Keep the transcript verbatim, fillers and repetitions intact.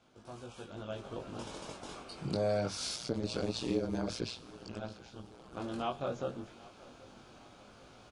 Der Panzer stellt eine reinkloppen, ne? Ne, finde ich eigentlich eher nervig. Ja, das ist schon. Wenn man einen Nachweis hat,